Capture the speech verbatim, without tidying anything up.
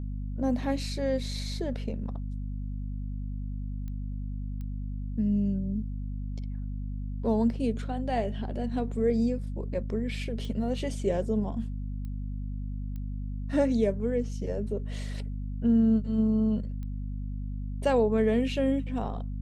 那它是饰品吗？嗯，我们可以穿戴它，但它不是衣服，也不是饰品，那它是鞋子吗？也不是鞋子。嗯，在我们人身上，